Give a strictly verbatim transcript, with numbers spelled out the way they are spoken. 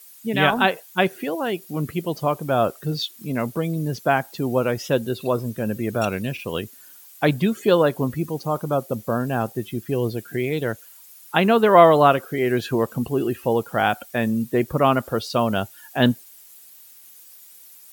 You know? Yeah, I, I feel like when people talk about, because, you know, bringing this back to what I said this wasn't going to be about initially, I do feel like when people talk about the burnout that you feel as a creator, I know there are a lot of creators who are completely full of crap and they put on a persona and